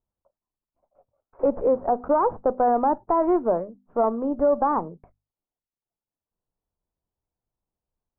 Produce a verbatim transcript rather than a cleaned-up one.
It is across the Parramatta River from Meadow Bank.